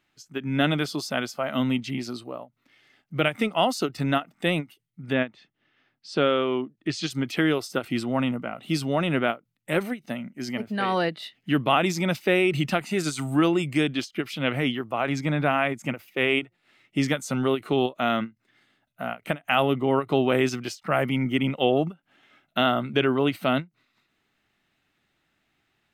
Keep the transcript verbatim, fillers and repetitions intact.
that none of this will satisfy, only Jesus will. But I think also to not think that, so it's just material stuff he's warning about. He's warning about everything is going to fade. Knowledge. Your body's going to fade. He talks. He has this really good description of, hey, your body's going to die. It's going to fade. He's got some really cool um, uh, kind of allegorical ways of describing getting old um, that are really fun.